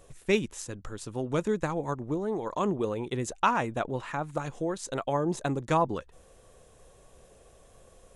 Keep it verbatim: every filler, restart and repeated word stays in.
Faith, said Percival, whether thou art willing or unwilling, it is I that will have thy horse and arms and the goblet.